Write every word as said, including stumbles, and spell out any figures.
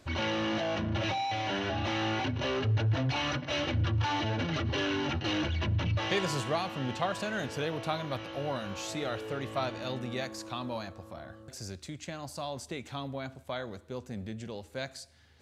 Hey, this is Rob from Guitar Center, and today we're talking about the Orange C R thirty-five L D X combo amplifier. This is a two-channel solid-state combo amplifier with built-in digital effects.